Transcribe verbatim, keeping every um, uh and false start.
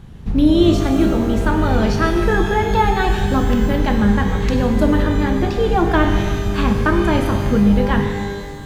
นี่ฉันอยู่ตรงนี้เสมอฉันคือเพื่อนแกไงเราเป็นเพื่อนกันมาตั้งแต่มัธยมจนมาทำงานก็ที่เดียวกันแถมตั้งใจสอบทุนนี้ด้วยกัน